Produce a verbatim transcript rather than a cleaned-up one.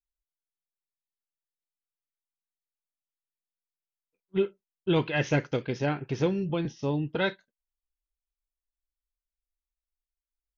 Lo, lo que, exacto, que sea, que sea un buen soundtrack.